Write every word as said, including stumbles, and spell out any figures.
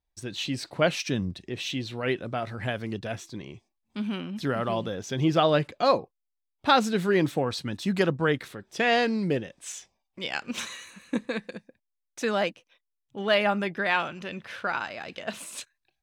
that she's questioned if she's right about her having a destiny mm-hmm. throughout mm-hmm. all this. And he's all like, oh, positive reinforcement. You get a break for ten minutes. Yeah. To like lay on the ground and cry, I guess.